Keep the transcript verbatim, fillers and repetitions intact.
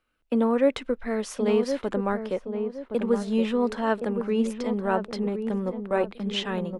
In order to prepare slaves for the market, it was usual to have them greased and rubbed to make them look bright and shining.